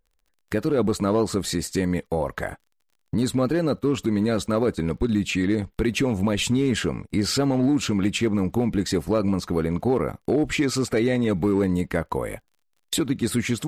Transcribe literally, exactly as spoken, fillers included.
который обосновался в системе Орка. Несмотря на то, что меня основательно подлечили, причем в мощнейшем и самом лучшем лечебном комплексе флагманского линкора, общее состояние было никакое. Все-таки существует